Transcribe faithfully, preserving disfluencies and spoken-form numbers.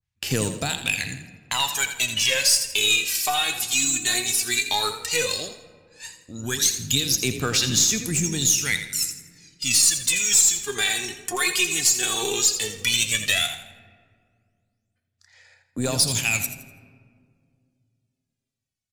kill Batman. Alfred ingests a five U ninety-three R pill, which gives a person superhuman strength. He subdues Superman, breaking his nose and beating him down. We also have